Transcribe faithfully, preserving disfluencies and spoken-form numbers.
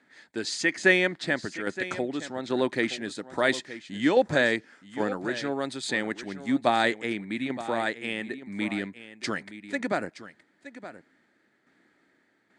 The six a.m. temperature at the coldest Runza location is the price you'll pay for an original Runza sandwich when you buy a medium fry and medium drink. Think about it. Think about it.